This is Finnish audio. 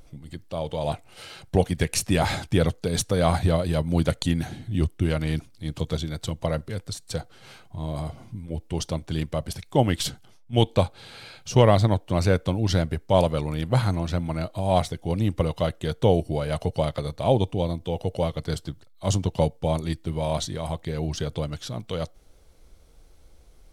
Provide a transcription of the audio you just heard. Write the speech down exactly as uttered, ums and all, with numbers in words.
autoalan blogitekstiä tiedotteista ja, ja, ja muitakin juttuja, niin, niin totesin, että se on parempi, että sitten se uh, muuttuu stanttilinpää piste comiksi. Mutta suoraan sanottuna se, että on useampi palvelu, niin vähän on semmoinen haaste, kun on niin paljon kaikkea touhua ja koko aika tätä autotuotantoa, koko aika tietysti asuntokauppaan liittyvää asiaa, hakee uusia toimeksiantoja.